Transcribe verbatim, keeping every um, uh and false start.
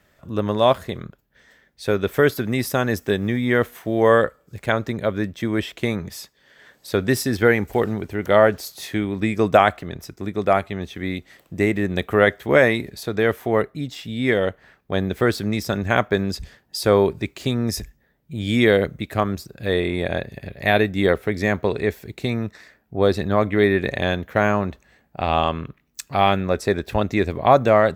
Lemalachim. So the first of Nisan is the new year for the counting of the Jewish kings. So this is very important with regards to legal documents, that the legal documents should be dated in the correct way. So therefore, each year, when the first of Nisan happens, so the king's year becomes a uh, an added year. For example, if a king was inaugurated and crowned um, on, let's say, the twentieth of Adar,